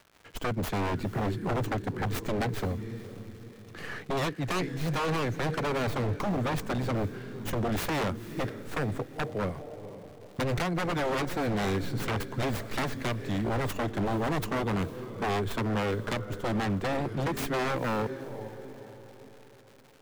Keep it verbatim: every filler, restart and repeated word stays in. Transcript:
støtten til de undertrykte palæstinensere. I, I dag, disse dage her i Frankrig, der er der sådan en gul vest, der ligesom symboliserer et form for oprør. Men engang der var det jo altid en uh, slags politisk klassekamp, de undertrykte mod undertrykkerne, uh, som uh, kampen stod mellem. Det er lidt sværere at